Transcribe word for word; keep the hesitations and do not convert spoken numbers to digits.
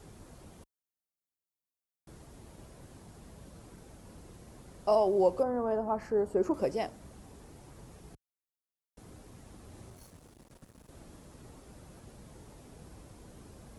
呃，我个人认为的话是随处可见。